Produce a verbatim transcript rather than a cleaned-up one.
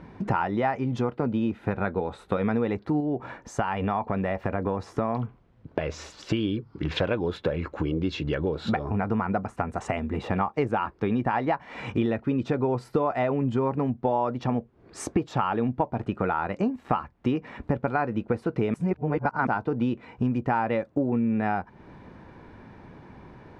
Italia il giorno di Ferragosto. Emanuele, tu sai, no, quando è Ferragosto? Beh sì, il Ferragosto è il quindici di agosto. Beh, una domanda abbastanza semplice, no? Esatto, in Italia il quindici agosto è un giorno un po', diciamo, speciale, un po' particolare, e infatti per parlare di questo tema ho pensato di invitare un